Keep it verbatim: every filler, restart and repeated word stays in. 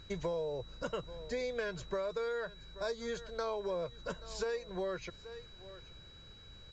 evil. Demons, brother. I used to know uh, Satan worship.